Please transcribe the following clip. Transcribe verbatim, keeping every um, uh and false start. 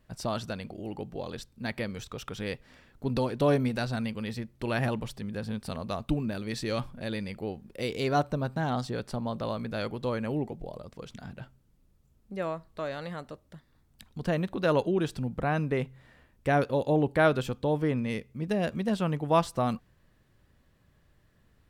että saa sitä niinku ulkopuolista näkemystä, koska se, kun to, toimii tässä, niinku, niin siitä tulee helposti, mitä se nyt sanotaan, tunnelvisio, eli niinku, ei, ei välttämättä näe asioita samalla tavalla, mitä joku toinen ulkopuolelta voisi nähdä. Joo, toi on ihan totta. Mutta hei, nyt kun teillä on uudistunut brändi, käy, ollut käytössä jo tovin, niin miten, miten se on niinku vastaan